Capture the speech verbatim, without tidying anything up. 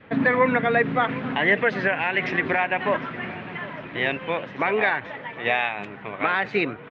Master Worm, naka-live pa. Ayan po si Sir Alex Librada po. Ayan po. Si Mangga. Ayan. Maasim.